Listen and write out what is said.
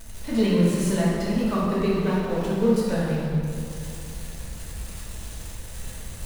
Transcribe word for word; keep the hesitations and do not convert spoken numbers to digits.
Fiddling with the selector, he got the big Blackwater woods burning.